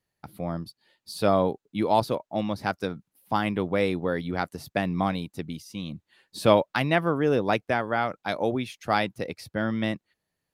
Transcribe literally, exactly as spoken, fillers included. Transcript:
platforms. So you also almost have to find a way where you have to spend money to be seen. So I never really liked that route. I always tried to experiment